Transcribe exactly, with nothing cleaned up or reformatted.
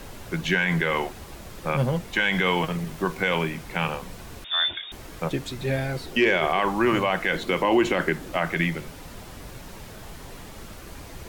the Django, uh, uh-huh. Django and Grappelli kind of uh, gypsy jazz. Yeah, I really like that stuff. I wish I could I could even